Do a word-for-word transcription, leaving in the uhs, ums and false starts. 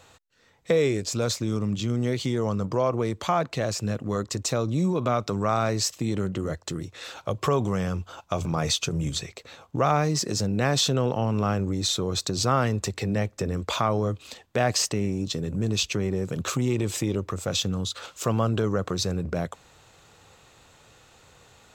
Hey, it's Leslie Odom Junior here on the Broadway Podcast Network to tell you about the Rise Theater Directory, a program of Maestro Music. Rise is a national online resource designed to connect and empower backstage and administrative and creative theater professionals from underrepresented backgrounds.